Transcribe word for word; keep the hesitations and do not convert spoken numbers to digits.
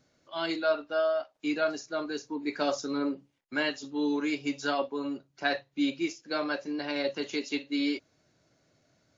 aylarda İran İslam Respublikasının məcburi hicabın tətbiqi istiqamətində həyata keçirdiyi